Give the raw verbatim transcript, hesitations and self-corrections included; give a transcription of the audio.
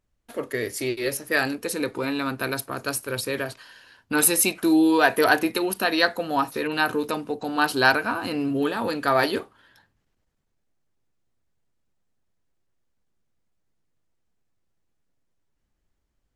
porque si es hacia adelante se le pueden levantar las patas traseras. No sé si tú, a, te- a ti te gustaría como hacer una ruta un poco más larga en mula o en caballo.